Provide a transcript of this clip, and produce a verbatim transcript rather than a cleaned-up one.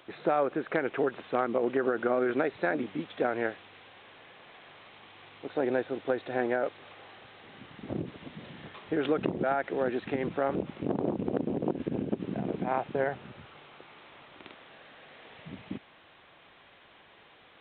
south. It's kind of towards the sun, but we'll give her a go. There's a nice sandy beach down here. Looks like a nice little place to hang out. Here's looking back at where I just came from. Down the path there.